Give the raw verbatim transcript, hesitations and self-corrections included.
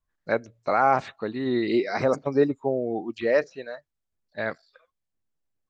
né, do tráfico ali, e a relação dele com o Jesse, né? É,